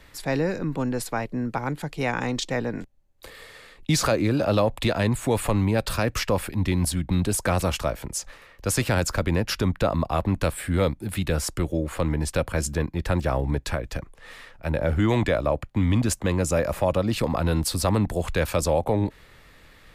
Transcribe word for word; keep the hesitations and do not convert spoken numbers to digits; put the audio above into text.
Fälle im bundesweiten Bahnverkehr einstellen. Israel erlaubt die Einfuhr von mehr Treibstoff in den Süden des Gazastreifens. Das Sicherheitskabinett stimmte am Abend dafür, wie das Büro von Ministerpräsident Netanyahu mitteilte. Eine Erhöhung der erlaubten Mindestmenge sei erforderlich, um einen Zusammenbruch der Versorgung